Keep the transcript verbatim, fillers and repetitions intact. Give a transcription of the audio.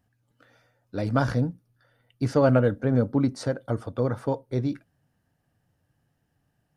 La imagen hizo ganar el Premio Pulitzer al fotógrafo Eddie Allen.